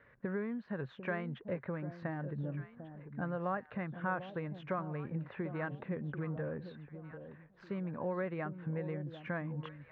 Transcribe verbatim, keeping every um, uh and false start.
The rooms had a strange echoing sound in them, and the light came harshly and strongly in through the uncurtained windows, seeming already unfamiliar and strange.